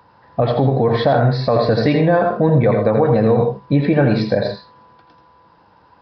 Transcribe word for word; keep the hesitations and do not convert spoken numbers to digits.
Als concursants se'ls assigna un lloc de guanyador i finalistes.